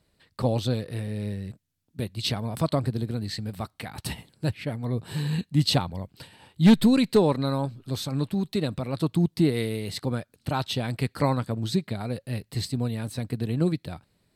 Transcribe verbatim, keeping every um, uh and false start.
cose, eh, beh, diciamolo, ha fatto anche delle grandissime vaccate, lasciamolo, diciamolo. U due ritornano, lo sanno tutti, ne hanno parlato tutti, e siccome tracce anche cronaca musicale e testimonianze anche delle novità,